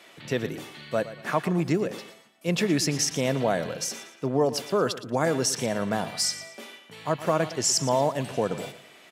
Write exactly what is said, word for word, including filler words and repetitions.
connectivity. But how can we do it? Introducing Scan Wireless, the world's first wireless scanner mouse. Our product is small and portable.